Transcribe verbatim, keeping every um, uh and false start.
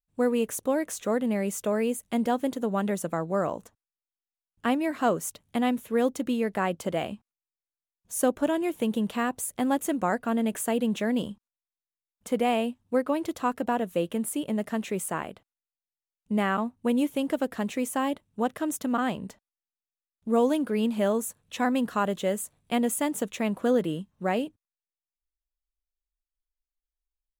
where we explore extraordinary stories and delve into the wonders of our world. I'm your host, and I'm thrilled to be your guide today. So put on your thinking caps and let's embark on an exciting journey. Today, we're going to talk about a vacancy in the countryside. Now, when you think of a countryside, what comes to mind? Rolling green hills, charming cottages, and a sense of tranquility, right?